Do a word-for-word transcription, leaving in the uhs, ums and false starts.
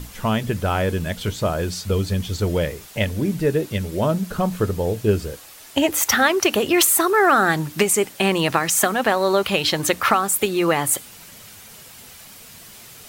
trying to diet and exercise those inches away. And we did it in one comfortable visit. It's time to get your summer on. Visit any of our Sono Bello locations across the U S